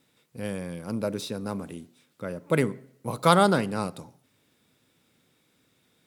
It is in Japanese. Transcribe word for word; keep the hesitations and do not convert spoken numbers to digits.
えー、アンダルシア訛りがやっぱりわからないなと